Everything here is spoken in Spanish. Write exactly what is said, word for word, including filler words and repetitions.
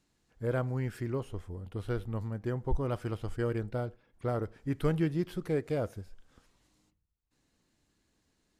Era muy filósofo, entonces nos metía un poco de la filosofía oriental, claro. ¿Y tú en Jiu-Jitsu qué, qué haces?